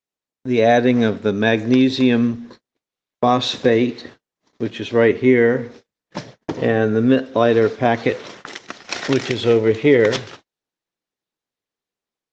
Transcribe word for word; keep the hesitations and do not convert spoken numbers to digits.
the adding of the magnesium phosphate, which is right here, and the mint lighter packet, which is over here.